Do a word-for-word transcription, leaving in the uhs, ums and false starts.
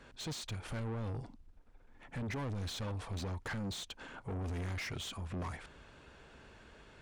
Sister, farewell. Enjoy thyself as thou canst over the ashes of life.